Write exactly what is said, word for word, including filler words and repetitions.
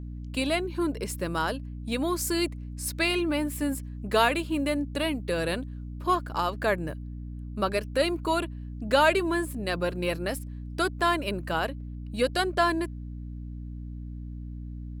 کِلیٚن ہُنٛد اِستعمال یِمو سۭتۍ سٕپیلمین سٕنٛزِ گاڑِ ہٕنٛدٮ۪ن ترٛیٚن ٹٲرن پھۄکھ آو کڑنہٕ، مگر تٔمۍ کوٚر گاڑِ منٛزٕ نٮ۪بر نیرنس توٚتانۍ اِنکار یوٚتن تانۍ نہٕ